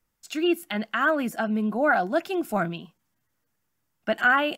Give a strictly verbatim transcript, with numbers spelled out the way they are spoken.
streets and alleys of Mingora looking for me. But I